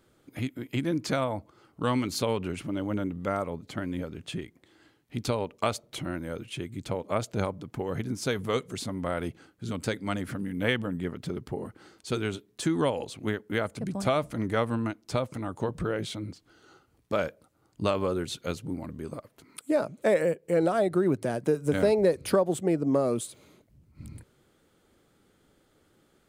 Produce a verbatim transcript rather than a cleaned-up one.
He, he didn't tell Roman soldiers when they went into battle to turn the other cheek. He told us to turn the other cheek. He told us to help the poor. He didn't say vote for somebody who's going to take money from your neighbor and give it to the poor. So there's two roles. We, we have to Good be point. tough in government, tough in our corporations, but love others as we want to be loved. Yeah, and I agree with that. The, the yeah. thing that troubles me the most